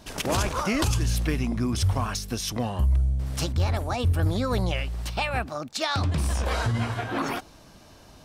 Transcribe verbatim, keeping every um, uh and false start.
Why did the spitting goose cross the swamp? To get away from you and your terrible jokes.